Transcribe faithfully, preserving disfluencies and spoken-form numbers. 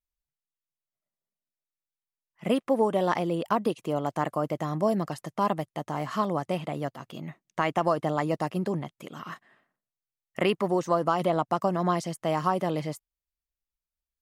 Riippuvuudella eli addiktiolla tarkoitetaan voimakasta tarvetta tai halua tehdä jotakin, tai tavoitella jotakin tunnetilaa. Riippuvuus voi vaihdella pakonomaisesta ja haitallisesta